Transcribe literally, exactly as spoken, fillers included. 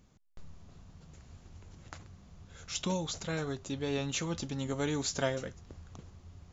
что устраивает тебя я ничего тебе не говори устраивать